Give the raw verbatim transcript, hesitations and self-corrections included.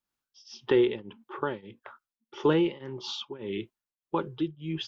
Stay and pray, play and sway, what did you